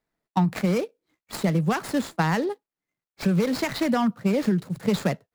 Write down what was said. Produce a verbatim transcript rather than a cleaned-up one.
ancré. Je suis allée voir ce cheval. Je vais le chercher dans le pré. Je le trouve très chouette.